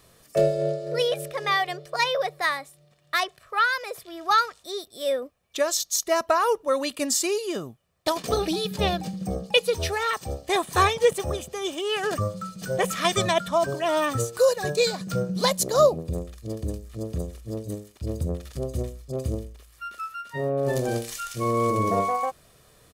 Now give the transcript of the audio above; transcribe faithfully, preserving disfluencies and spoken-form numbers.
Please come out and play with us. I promise we won't eat you. Just step out where we can see you. Don't believe them. It's a trap. They'll find us if we stay here. Let's hide in that tall grass. Good idea. Let's go.